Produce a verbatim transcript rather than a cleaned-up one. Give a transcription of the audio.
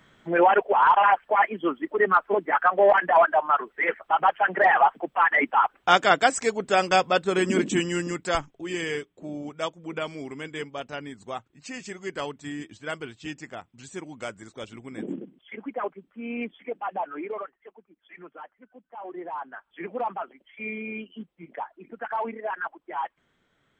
mwe wari kuharaswa izvozvi kune masoja akangowanda wanda mumaruzevha. Mabatsangirai havasi kupada ipapo. Aka kasike kutanga bato renyu richinyunyuta uye kuda kubuda muhurumende yemubatanidzwa. Chii chiri kuita kuti zvirambe zvichiitika zvisiri kugadziriswa zviri kunetsa? Chiri kuita kuti tisvike padanho iroro ndechekuti zvinhu zvatiri kutaurirana zviri kuramba zvichiitika. Isu takawirirana kuti hati